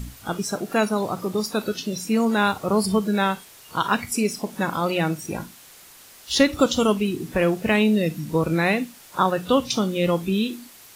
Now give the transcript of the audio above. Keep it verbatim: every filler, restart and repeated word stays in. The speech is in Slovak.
aby sa ukázalo ako dostatočne silná, rozhodná a akcieschopná aliancia. Všetko, čo robí pre Ukrajinu, je výborné, ale to, čo nerobí,